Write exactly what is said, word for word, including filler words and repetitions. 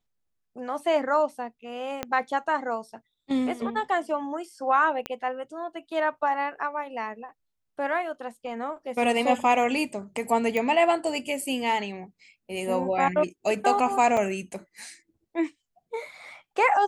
no sé, Rosa, que es Bachata Rosa. Es una Ujú. canción muy suave que tal vez tú no te quieras parar a bailarla, pero hay otras que no, que Pero dime son Farolito, que cuando yo me levanto de que sin ánimo, y digo, un bueno, hoy farolito. toca Farolito. ¿Qué? O